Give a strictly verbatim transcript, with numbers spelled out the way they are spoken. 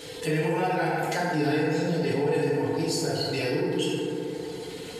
Tenemos una gran cantidad de niños, de jóvenes deportistas, de adultos